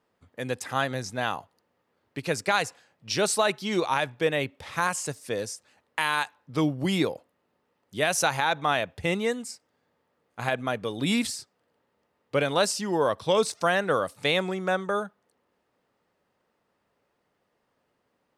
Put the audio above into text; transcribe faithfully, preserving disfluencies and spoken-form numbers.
and the time is now. Because guys, just like you, I've been a pacifist at the wheel. Yes, I had my opinions. I had my beliefs. But unless you were a close friend or a family member,